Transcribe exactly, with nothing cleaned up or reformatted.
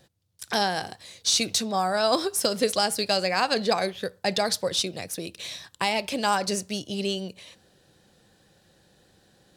uh, shoot tomorrow. So this last week I was like, I have a dark, a dark sport shoot next week. I cannot just be eating